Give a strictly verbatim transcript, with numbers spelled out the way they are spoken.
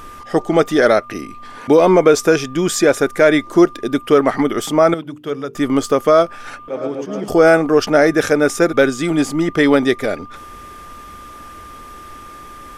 حکوومەتی عێراقی بۆ ئەم مەبەستەش دوو سیاسەتکاری کورد دکتۆر محمود عوسمان و دکتۆر لەتیف مستەفا بە بۆچوونی خۆیان ڕۆشنایی دەخەنە سەر بەرزی و نزمی پەیوەندیەکان.